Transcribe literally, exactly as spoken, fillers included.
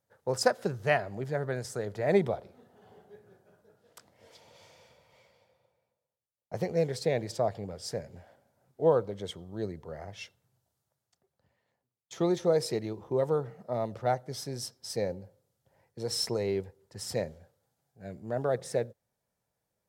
Well, except for them, we've never been enslaved to anybody. I think they understand he's talking about sin, or they're just really brash. Truly, truly, I say to you, whoever um, practices sin is a slave to sin. Now, remember I said